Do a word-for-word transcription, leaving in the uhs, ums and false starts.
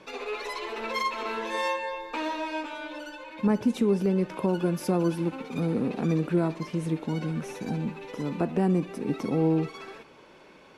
My teacher was Leonard Cohen, so I was, look, uh, I mean, grew up with his recordings, and uh, but then it, it all